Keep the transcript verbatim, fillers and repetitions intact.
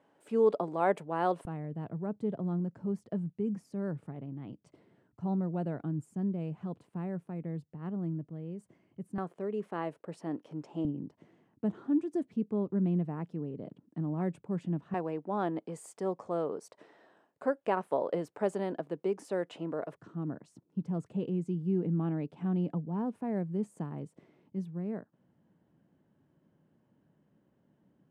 fueled a large wildfire that erupted along the coast of Big Sur Friday night. Calmer weather on Sunday helped firefighters battling the blaze. It's now thirty-five percent contained. But hundreds of people remain evacuated, and a large portion of Highway one is still closed. Kirk Gaffel is president of the Big Sur Chamber of Commerce. He tells K A Z U in Monterey County a wildfire of this size is rare.